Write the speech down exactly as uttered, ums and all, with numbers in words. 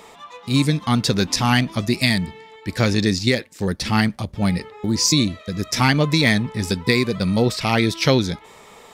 even until the time of the end, because it is yet for a time appointed. We see that the time of the end is the day that the Most High is chosen.